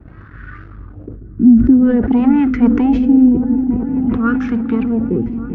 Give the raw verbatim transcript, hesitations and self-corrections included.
Давай, премия две тысячи двадцать первый год.